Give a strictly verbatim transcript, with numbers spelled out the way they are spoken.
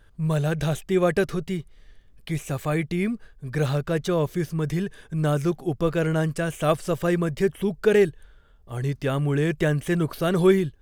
मला धास्ती वाटत होती की सफाई टीम ग्राहकाच्या ऑफिसमधील नाजूक उपकरणांच्या साफसफाईमध्ये चूक करेल आणि त्यामुळे त्यांचे नुकसान होईल.